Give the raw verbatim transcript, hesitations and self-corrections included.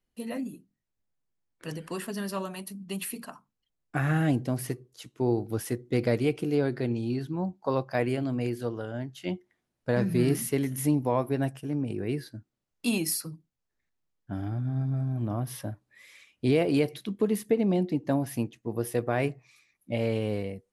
aquele ali, para depois fazer um isolamento e identificar. Ah, então você, tipo, você pegaria aquele organismo, colocaria no meio isolante para ver Uhum. se ele desenvolve naquele meio, é isso? Isso. Ah, nossa. E é, e é tudo por experimento, então, assim, tipo, você vai é,